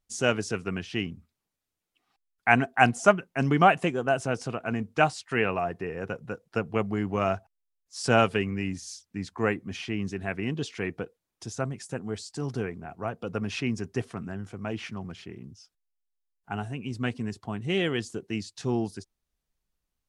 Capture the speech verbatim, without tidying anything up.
service of the machine. And and some and we might think that that's a sort of an industrial idea, that that, that when we were serving these these great machines in heavy industry, but to some extent we're still doing that, right? But the machines are different, they're informational machines. And I think he's making this point here is that these tools, this